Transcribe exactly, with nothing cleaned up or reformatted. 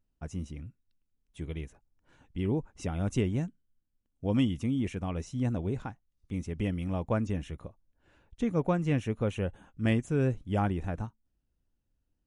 啊进行。举个例子，比如想要戒烟，我们已经意识到了吸烟的危害，并且辨明了关键时刻。这个关键时刻是每次压力太大。